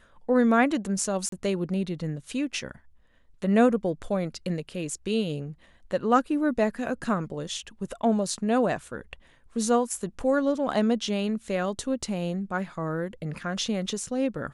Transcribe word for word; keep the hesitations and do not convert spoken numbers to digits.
or reminded themselves that they would need it in the future, the notable point in the case being that Lucky Rebecca accomplished, with almost no effort, results that poor little Emma Jane failed to attain by hard and conscientious labor.